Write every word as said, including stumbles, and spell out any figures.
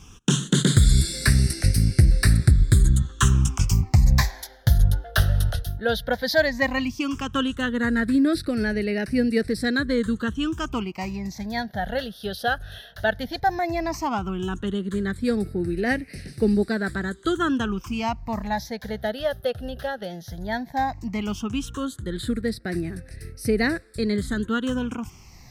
Los profesores de religión católica granadinos, con la Delegación Diocesana de Educación Católica y Enseñanza Religiosa, participan mañana sábado en la peregrinación jubilar convocada para toda Andalucía por la Secretaría Técnica de Enseñanza de los Obispos del Sur de España. Será en el Santuario del Rocío.